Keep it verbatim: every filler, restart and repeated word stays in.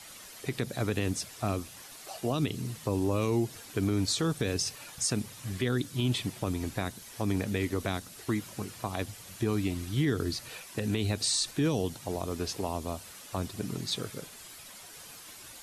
picked up evidence of plumbing below the moon's surface, some very ancient plumbing, in fact, plumbing that may go back three point five billion years, that may have spilled a lot of this lava onto the moon's surface.